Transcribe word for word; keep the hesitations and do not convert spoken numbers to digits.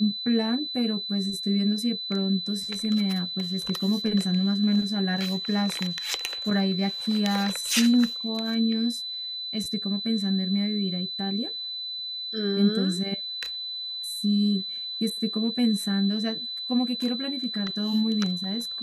un plan, pero pues estoy viendo si de pronto sí se me da, pues estoy como pensando más o menos a largo plazo, por ahí de aquí a cinco años, estoy como pensando irme a vivir a Italia. Mm, Entonces, sí, y estoy como pensando, o sea, como que quiero planificar todo muy bien, ¿sabes?